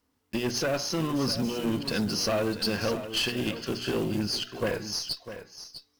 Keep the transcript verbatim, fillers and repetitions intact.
The assassin was moved and decided to help Chi fulfill his quest.